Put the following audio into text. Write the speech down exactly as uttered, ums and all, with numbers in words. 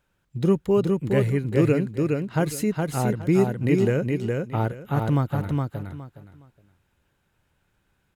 ᱫᱨᱩᱯᱚᱫ, ᱜᱟᱹᱦᱤᱨ ᱫᱩᱨᱟᱹᱝ, ᱦᱚᱨᱥᱤᱛ ᱟᱨ ᱵᱤᱨ ᱱᱤᱨᱞᱟᱹ ᱟᱨ ᱟᱛᱢᱟ ᱠᱟᱱᱟ᱾